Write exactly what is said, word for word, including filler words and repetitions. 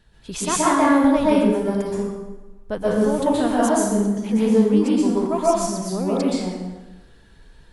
She sat down and played with them a little, but the thought of her husband and his unreasonable crossness worried her.